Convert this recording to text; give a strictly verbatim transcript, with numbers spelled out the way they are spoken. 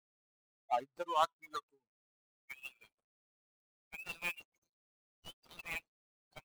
ఆ ఇద్దరు ఆత్మీయులకు